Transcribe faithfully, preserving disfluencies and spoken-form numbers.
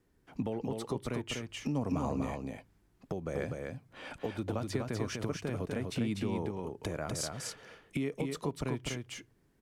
Bol ocko preč, preč normálne. normálne. Po B, po B od dvadsiateho štvrtého tretieho do teraz je ocko preč